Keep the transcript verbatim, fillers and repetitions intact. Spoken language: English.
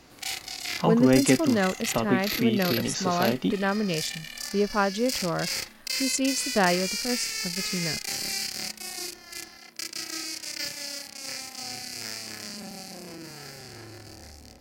How when do the I get to note is tied to a note of smaller society? denomination, the appoggiatura receives the value of the first of the two notes.